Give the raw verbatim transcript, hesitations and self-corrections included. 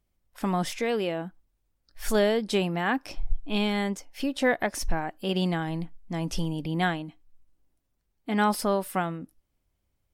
from Australia, Fleur J. Mac, and Future Expat eighty-nine, nineteen eighty-nine. And also from